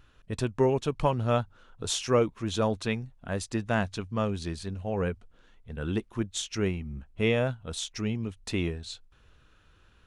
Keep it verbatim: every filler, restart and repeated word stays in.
It had brought upon her a stroke resulting, as did that of Moses in Horeb, in a liquid stream, here a stream of tears.